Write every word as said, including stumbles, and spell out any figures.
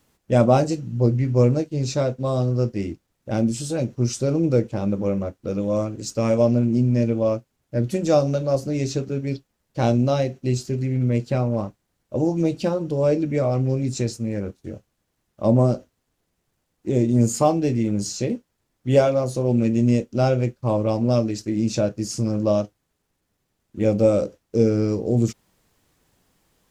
Ya bence bu bir barınak inşa etme anında değil. Yani düşünsene kuşların da kendi barınakları var. İşte hayvanların inleri var. Ya bütün canlıların aslında yaşadığı bir kendine aitleştirdiği bir mekan var. Ama bu mekan doğayla bir armoni içerisinde yaratıyor. Ama e, insan dediğimiz şey bir yerden sonra o medeniyetler ve kavramlarla işte inşa ettiği sınırlar ya da e,